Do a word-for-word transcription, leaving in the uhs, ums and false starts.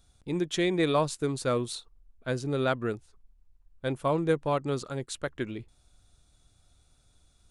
In the chain they lost themselves, as in a labyrinth, and found their partners unexpectedly.